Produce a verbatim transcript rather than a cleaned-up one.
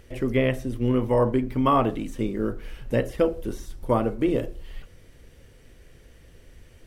Natural gas is one of our big commodities here. That's helped us quite a bit.